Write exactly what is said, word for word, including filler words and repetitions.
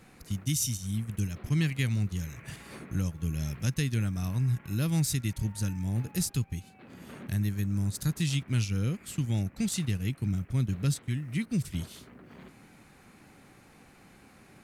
partie décisive de la Première Guerre mondiale. Lors de la bataille de la Marne, l'avancée des troupes allemandes est stoppée. Un événement stratégique majeur, souvent considéré comme un point de bascule du conflit.